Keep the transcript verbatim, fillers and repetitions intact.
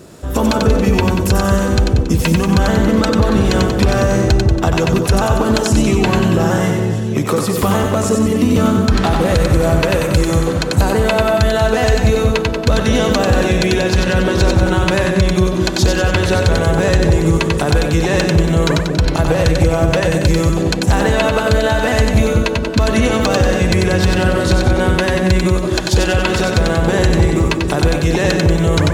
For my baby one time, if you don't mind, be my Bonnie and Clyde. I double tap when I see you online, because you find past a million. I beg you, I beg you, I beg you. Body on fire, you be like Shadrach, Meshach and Abednego. Shadrach, Meshach and Abednego. I beg you, let me know. I beg you, I beg you, I beg you. Body on fire, you be like Shadrach, Meshach and Abednego. Shadrach, Meshach and Abednego. I beg you, let me know.